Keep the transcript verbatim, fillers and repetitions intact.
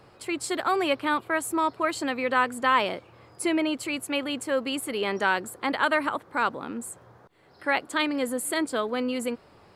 Treats should only account for a small portion of your dog's diet. Too many treats may lead to obesity in dogs and other health problems. Correct timing is essential when using